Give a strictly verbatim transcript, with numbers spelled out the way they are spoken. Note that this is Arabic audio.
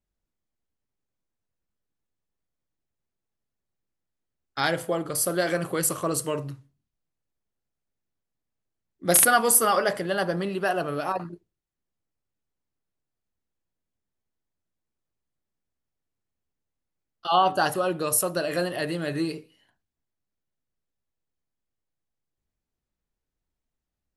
عارف وائل جسار ليه اغاني كويسه خالص برضه. بس انا بص، انا اقول لك اللي انا بميل لي بقى لما ببقى قاعد. اه، بتاعت وائل جسار ده الاغاني القديمه دي.